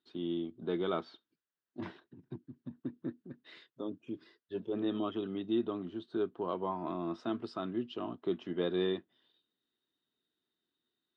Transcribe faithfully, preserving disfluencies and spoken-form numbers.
C'est dégueulasse. Donc tu je venais manger le midi, donc juste pour avoir un simple sandwich, hein, que tu verrais